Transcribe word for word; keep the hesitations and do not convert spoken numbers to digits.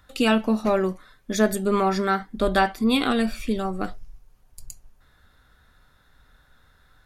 Skutki alkoholu, rzec by można, dodatnie, ale chwilowe.